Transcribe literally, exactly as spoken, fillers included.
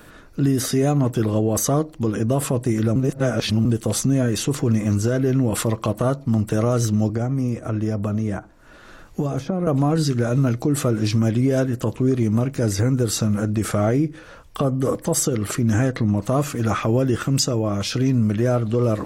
لصيانة الغواصات، بالإضافة إلى لتصنيع سفن إنزال وفرقاطات من طراز موغامي اليابانية. وأشار مارز إلى أن الكلفة الإجمالية لتطوير مركز هندرسون الدفاعي قد تصل في نهاية المطاف إلى حوالي خمسة وعشرين مليار دولار